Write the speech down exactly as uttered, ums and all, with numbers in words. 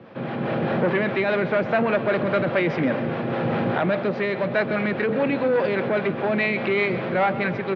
Procedimiento legal de personas SAMU, las cuales contratan fallecimiento. Al momento se contacta con el Ministerio Público, el cual dispone que trabaje en el sitio